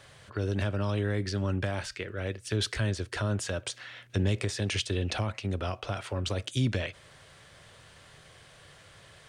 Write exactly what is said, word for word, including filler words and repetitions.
rather than having all your eggs in one basket, right? It's those kinds of concepts that make us interested in talking about platforms like eBay.